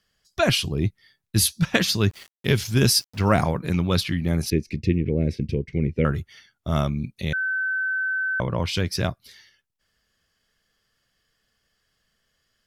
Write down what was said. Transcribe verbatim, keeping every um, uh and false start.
especially, especially if this drought in the western United States continue to last until twenty thirty. Um, and how it all shakes out.